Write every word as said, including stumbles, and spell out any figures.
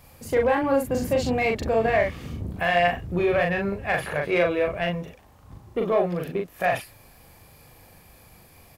So when was the decision made to go there? Uh, we ran in Ascot earlier and the going was a bit fast.